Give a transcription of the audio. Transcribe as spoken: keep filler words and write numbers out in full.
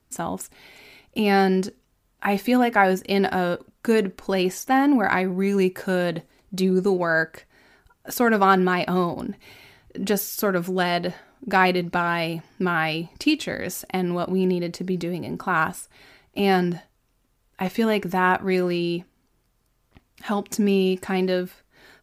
themselves. And I feel like I was in a good place then where I really could do the work sort of on my own, just sort of led, guided by my teachers and what we needed to be doing in class. And I feel like that really helped me kind of